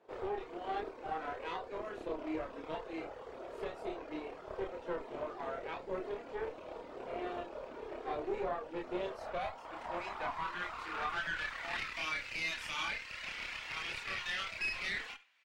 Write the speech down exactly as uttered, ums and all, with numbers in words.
recording one on our outdoors, so we are remotely sensing the temperature for our outdoor temperature, and uh, we are within specs between the one hundred to one hundred forty-five K S I. I'm going to scroll down through here.